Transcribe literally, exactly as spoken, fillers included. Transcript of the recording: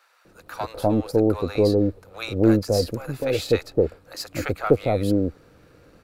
the contours, the gullies, the weed beds. This is where the fish sit. It's a trick I've used